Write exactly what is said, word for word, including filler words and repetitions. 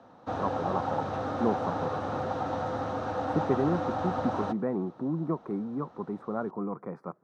Troppo dalla foto, non fa fotografare. Seppe tenersi tutti così bene in pugno che io potei suonare con l'orchestra